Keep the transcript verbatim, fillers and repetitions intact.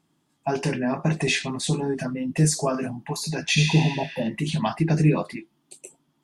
Al torneo partecipano solitamente squadre composte da cinque combattenti chiamati Patrioti.